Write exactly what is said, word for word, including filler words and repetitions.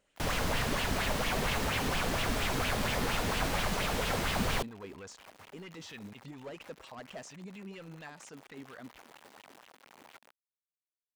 In the waitlist. In addition, if you like the podcast, if you could do me a massive favor and